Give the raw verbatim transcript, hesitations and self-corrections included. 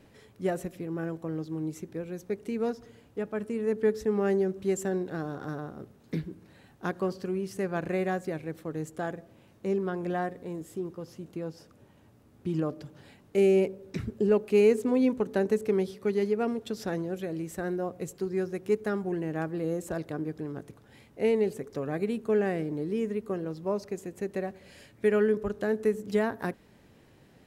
ya se firmaron con los municipios respectivos y a partir del próximo año empiezan a, a, a construirse barreras y a reforestar el manglar en cinco sitios piloto. Eh, lo que es muy importante es que México ya lleva muchos años realizando estudios de qué tan vulnerable es al cambio climático, en el sector agrícola, en el hídrico, en los bosques, etcétera, pero lo importante es ya